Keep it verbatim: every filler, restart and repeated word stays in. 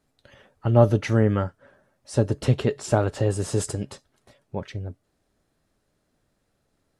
"Another dreamer," said the ticket saletair's assistant, watching the